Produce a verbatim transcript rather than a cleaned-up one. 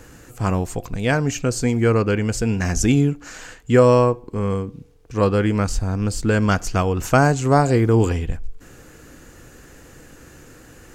فراافق‌نگر میشناسیم یا راداری مثل نظیر یا راداری مثلا مثل مطلع الفجر و غیره و غیره.